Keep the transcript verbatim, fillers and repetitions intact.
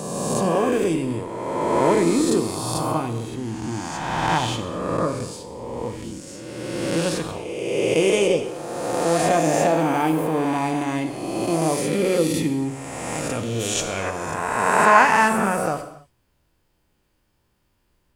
What are you doing? seven seven nine four nine nine email to W.